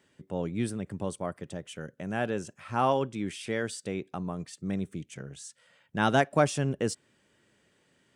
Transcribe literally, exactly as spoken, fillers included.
people using the composable architecture, and that is, how do you share state amongst many features? Now, that question is